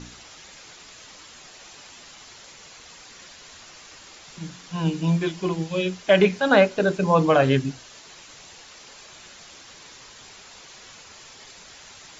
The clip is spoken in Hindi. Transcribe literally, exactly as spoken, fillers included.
हम्म हम्म, बिल्कुल वो एक एडिक्शन है एक तरह से बहुत बड़ा ये भी।